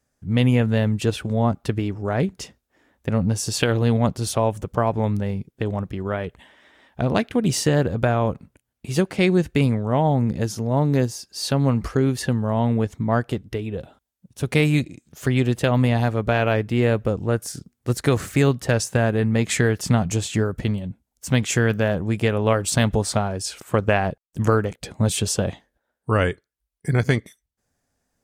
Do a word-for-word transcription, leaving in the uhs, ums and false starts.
Many of them just want to be right. They don't necessarily want to solve the problem. They, they want to be right. I liked what he said about he's okay with being wrong as long as someone proves him wrong with market data. It's okay you, for you to tell me I have a bad idea, but let's let's go field test that and make sure it's not just your opinion. Let's make sure that we get a large sample size for that verdict, let's just say. Right. And I think